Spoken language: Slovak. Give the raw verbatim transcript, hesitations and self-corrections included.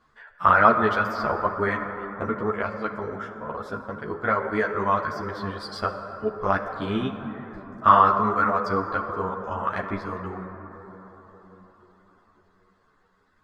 A relatívne často sa opakuje, napriek tomu, že ja sa k tomu už sem tam tej okrajovo vyjadroval, tak si myslím, že sa oplatí a tomu venovať celú takúto epizódu.